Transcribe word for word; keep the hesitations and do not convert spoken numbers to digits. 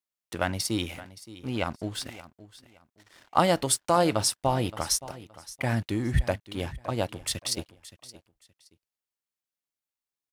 kiinnittyväni siihen liian usein. Ajatus taivaspaikasta kääntyy yhtäkkiä ajatukseksi